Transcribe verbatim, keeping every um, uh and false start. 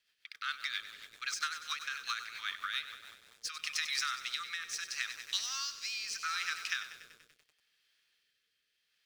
I'm good, but it's not quite that black and white, right? So it continues on. The young man said to him, all these I have kept.